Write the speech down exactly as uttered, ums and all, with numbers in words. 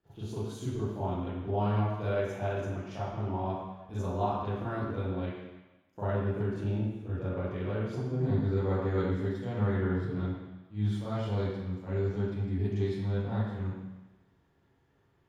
just looks super fun. Like blowing off Deadites heads and like chopping them off is a lot different than like Friday the thirteenth or Dead by Daylight or something. Yeah, because Dead by Daylight you fix generators and then use flashlights, and Friday the thirteenth you hit Jason with an axe, you know.